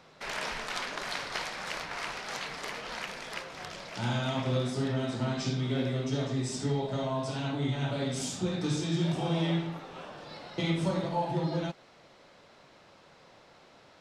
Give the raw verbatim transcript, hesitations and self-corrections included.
And after those three rounds of action, we go to your judges' scorecards, and we have a split decision for you in favour of your winner.